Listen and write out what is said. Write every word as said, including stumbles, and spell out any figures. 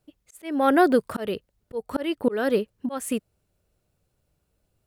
ସେ ମନ ଦୁଃଖରେ ପୋଖରୀ କୂଳରେ ବସି